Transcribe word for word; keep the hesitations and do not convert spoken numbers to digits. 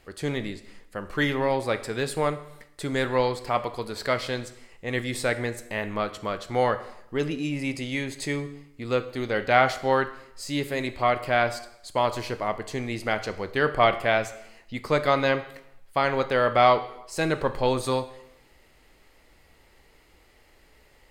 opportunities, from pre-rolls like to this one, to mid-rolls, topical discussions, interview segments, and much, much more. Really easy to use too. You look through their dashboard, see if any podcast sponsorship opportunities match up with your podcast. You click on them, find what they're about, send a proposal.